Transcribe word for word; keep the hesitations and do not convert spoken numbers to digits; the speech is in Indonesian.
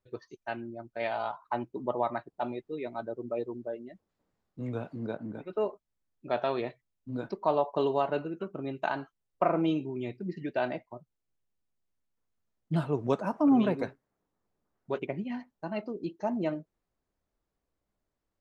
ghost ikan yang kayak hantu berwarna hitam itu yang ada rumbai-rumbainya? Enggak, enggak, enggak. Itu tuh nggak tahu ya. Enggak. Itu kalau keluar negeri itu permintaan per minggunya itu bisa jutaan ekor. Nah, lo buat apa mau mereka? Buat ikan, iya. Karena itu ikan yang